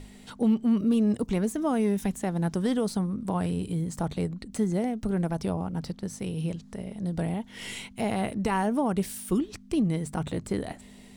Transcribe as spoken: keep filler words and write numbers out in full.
Och min upplevelse var ju faktiskt även att vi då som var i, i startled tio på grund av att jag naturligtvis är helt eh, nybörjare, eh, där var det fullt inne i startled tio.